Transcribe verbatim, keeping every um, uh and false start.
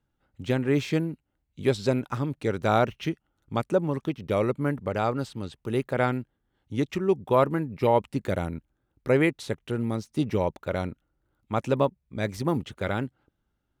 generation یۄس زن اہم کردار چھِ مطلب مُلکٕچ ڈٮ۪ولپمنٹ بڑاونس منٛز پلے کران ییٚتہِ چھِ لُکھ گورمنٹ جاب تہِ کران پریویٹ سٮ۪کٹرن منٛز تہِ جاب کران مطلب میکزِمم چھِ کران